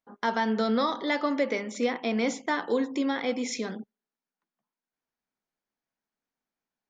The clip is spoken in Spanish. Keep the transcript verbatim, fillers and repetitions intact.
abandonó la competencia en esta última edición.